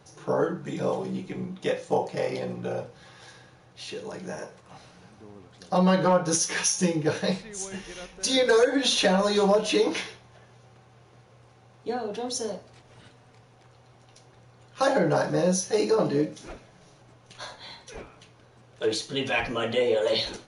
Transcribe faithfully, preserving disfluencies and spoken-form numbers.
Pro, you know, you can get four K and uh, shit like that. Oh my god, disgusting, guys. Do you know whose channel you're watching? Yo, drum set. Hi ho, Nightmares. How you going, dude? I used to play back in my day, L A.